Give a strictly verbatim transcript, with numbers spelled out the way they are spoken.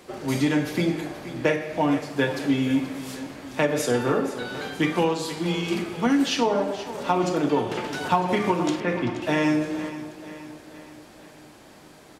We didn't think at that point that we have a server because we weren't sure how it's going to go, how people will take it. And